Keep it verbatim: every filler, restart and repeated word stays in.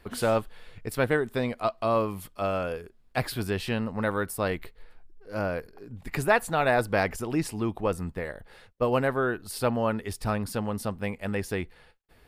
books of. It's my favorite thing of uh, exposition whenever it's like, uh, because that's not as bad because at least Luke wasn't there. But whenever someone is telling someone something and they say,